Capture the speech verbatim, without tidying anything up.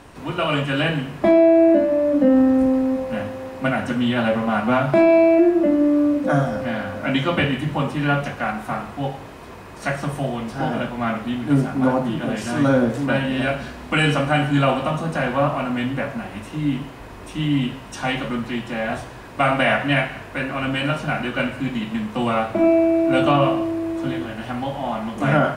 สมมติเราเลยจะเล่นมันอาจจะมีอะไรประมาณว่าอันนี้ก็เป็นอิทธิพลที่ได้รับจากการฟังพวกแซกโซโฟนพวกอะไรประมาณนี้มันก็สามารถมีอะไรได้ได้เยอะประเด็นสำคัญคือเราก็ต้องเข้าใจว่าออร์นาเมนต์แบบไหนที่ที่ใช้กับดนตรีแจ๊สบางแบบเนี่ยเป็นออร์นาเมนต์ลักษณะเดียวกันคือดีดหนึ่งตัวแล้วก็เขาเรียกอะไรนะแฮมเมอร์ออนลงไป